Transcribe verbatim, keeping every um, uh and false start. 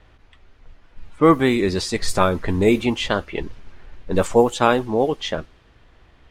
Ferbey is a six-time Canadian champion and a four-time world champ.